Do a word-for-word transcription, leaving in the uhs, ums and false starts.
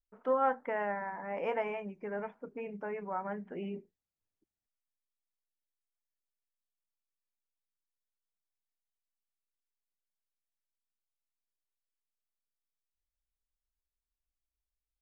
رحتوها كعائلة يعني كده، رحتوا فين طيب وعملتوا ايه؟